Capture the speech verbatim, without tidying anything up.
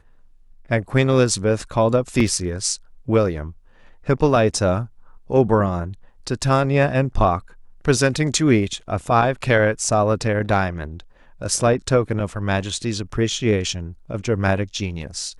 And Queen Elizabeth called up Theseus, William, Hippolyta, Oberon, Titania, and Puck, presenting to each a five-carat solitaire diamond, a slight token of Her Majesty's appreciation of dramatic genius.